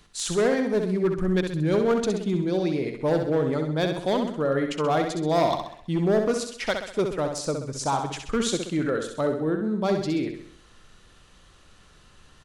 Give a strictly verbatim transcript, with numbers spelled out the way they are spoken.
swearing that he would permit no one to humiliate well-born young men contrary to right and law. Eumolpus checked the threats of the savage persecutors by word and by deed.